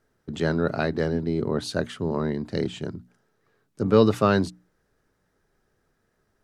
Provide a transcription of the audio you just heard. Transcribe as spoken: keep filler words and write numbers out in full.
gender identity or sexual orientation. The bill defines